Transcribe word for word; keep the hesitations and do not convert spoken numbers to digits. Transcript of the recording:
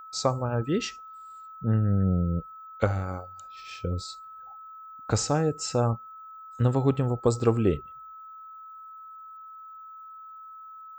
самая вещь сейчас касается новогоднего поздравления.